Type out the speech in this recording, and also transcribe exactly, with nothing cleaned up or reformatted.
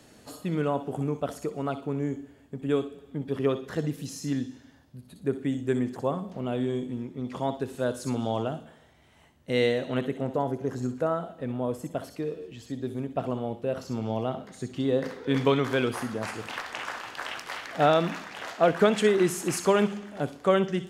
Stimulant pour nous parce qu'on a connu une période, une période très difficile depuis deux mille trois. On a eu une, une grande défaite à ce moment-là. Et on était content avec les résultats, et moi aussi parce que je suis devenu parlementaire à ce moment-là, ce qui est une bonne nouvelle aussi, bien sûr. Um, our country is, is current, uh, currently